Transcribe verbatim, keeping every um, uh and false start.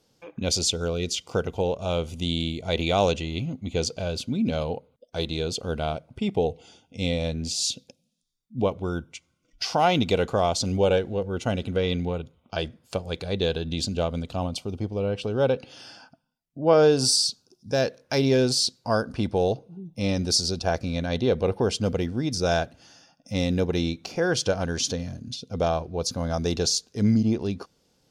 necessarily it's critical of the ideology, because as we know, ideas are not people. And what we're trying to get across, and what I what we're trying to convey, and what I felt like I did a decent job in the comments for the people that actually read it, was that ideas aren't people, and this is attacking an idea. But of course, nobody reads that, and nobody cares to understand about what's going on. They just immediately